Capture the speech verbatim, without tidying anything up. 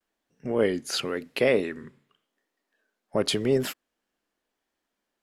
Wait, through a game? What do you mean?